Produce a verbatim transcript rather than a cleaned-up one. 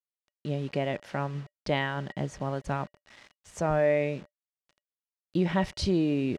you know, you get it from down as well as up. So you have to